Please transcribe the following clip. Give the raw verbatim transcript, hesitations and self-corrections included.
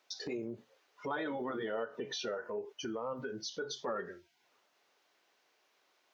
team fly over the Arctic Circle to land in Spitsbergen.